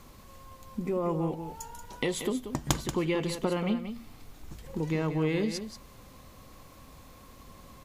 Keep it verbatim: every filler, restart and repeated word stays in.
Yo hago esto, este collar es para mí. Lo que hago es